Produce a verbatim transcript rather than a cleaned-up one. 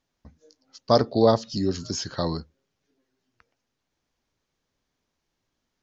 "W parku ławki już wysychały."